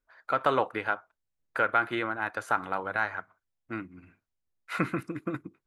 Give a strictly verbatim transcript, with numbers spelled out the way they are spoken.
ก็ตลกดีครับเกิดบางทีมันอาจจะสั่งเราก็ได้ครับอืม